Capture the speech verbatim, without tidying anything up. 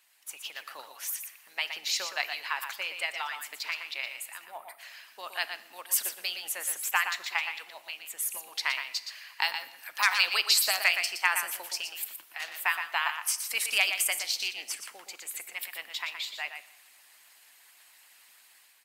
particular course, and making sure that you have clear deadlines for changes and what what um, what sort of means a substantial change and what means a small change. Um, apparently, a Which survey in two thousand fourteen um, found that fifty-eight percent of students reported a significant change to their